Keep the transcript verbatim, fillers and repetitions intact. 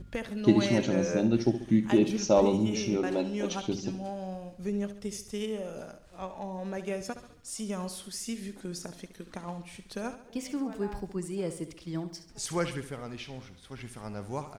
gelişim aşamasında da çok büyük bir etki sağladığını düşünüyorum ben açıkçası. Venir tester en magasin s'il y a un souci vu que ça fait que quarante-huit heures. Qu'est-ce que vous pouvez proposer à cette cliente? Soit je vais faire un échange, soit je vais faire un avoir.